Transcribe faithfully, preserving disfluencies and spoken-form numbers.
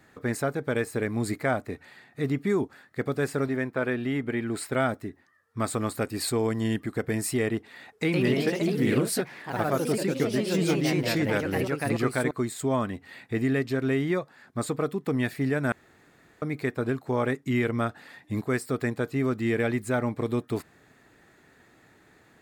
pensate per essere musicate, e di più, che potessero diventare libri illustrati, ma sono stati sogni più che pensieri, e invece il virus ha fatto sì che ho deciso di ucciderle, di giocare coi suoni e di leggerle io, ma soprattutto mia figlia Nana, amichetta del cuore Irma, in questo tentativo di realizzare un prodotto